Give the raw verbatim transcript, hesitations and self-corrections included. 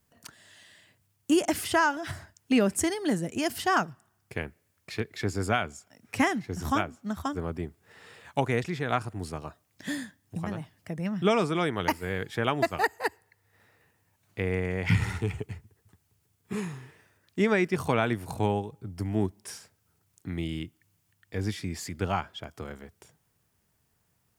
אי אפשר להיות צינים לזה, אי אפשר. כן, כש, כשזה זז. כן, כשזה נכון, זז. נכון. זה מדהים. אוקיי, יש לי שאלה אחת מוזרה. אימאלה, קדימה. לא, לא, זה לא אימאלה, זה שאלה מוזרה. אם היית יכולה לבחור דמות מאיזושהי סדרה שאת אוהבת,